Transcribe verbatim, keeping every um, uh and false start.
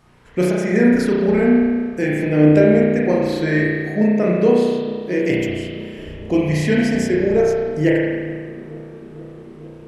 Los accidentes ocurren eh, fundamentalmente cuando se juntan dos eh, hechos: condiciones inseguras y actividades